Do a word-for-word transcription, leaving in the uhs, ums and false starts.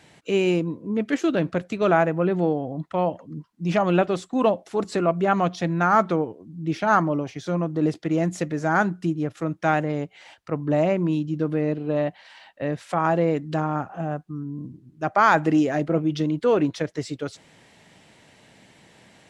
E mi è piaciuto in particolare, volevo un po', diciamo, il lato oscuro, forse lo abbiamo accennato, diciamolo, ci sono delle esperienze pesanti di affrontare problemi, di dover eh, fare da, eh, da padri ai propri genitori in certe situazioni.